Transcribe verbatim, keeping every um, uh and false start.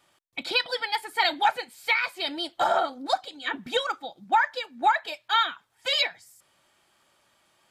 I can't believe Vanessa said it wasn't sassy. I mean, ugh, look at me. I'm beautiful. Work it, work it. Uh, fierce.